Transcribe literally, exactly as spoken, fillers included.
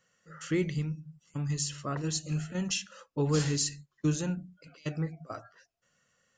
freed him from his father's influence over his chosen academic path.